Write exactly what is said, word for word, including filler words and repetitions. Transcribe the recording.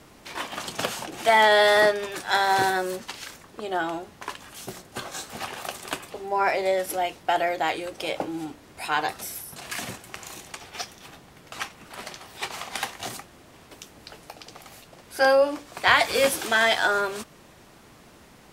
then, um, you know, the more it is, like, better that you get products. So, that is my, um,